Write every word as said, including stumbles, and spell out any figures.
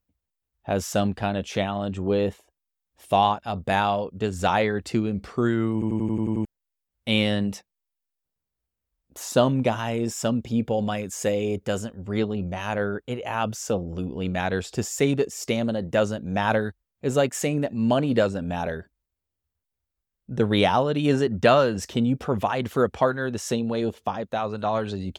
has some kind of challenge with, thought about, desire to improve. And some guys, some people might say it doesn't really matter. It absolutely matters. To say that stamina doesn't matter is like saying that money doesn't matter. The reality is it does. Can you provide for a partner the same way with five thousand dollars as you